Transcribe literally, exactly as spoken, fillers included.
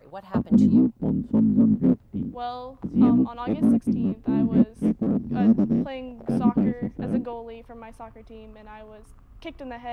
What happened to you? Well, um, on August sixteenth, I was uh, playing soccer as a goalie for my soccer team, and I was kicked in the head.